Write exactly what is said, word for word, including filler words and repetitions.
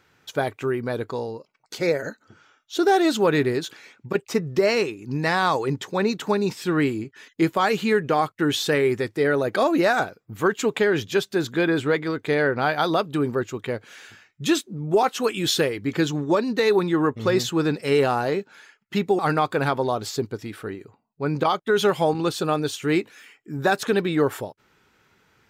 satisfactory medical care. So that is what it is. But today, now in twenty twenty-three, if I hear doctors say that they're like, oh, yeah, virtual care is just as good as regular care, and I, I love doing virtual care, just watch what you say, because one day when you're replaced mm-hmm. with an A I, people are not going to have a lot of sympathy for you. When doctors are homeless and on the street, that's going to be your fault.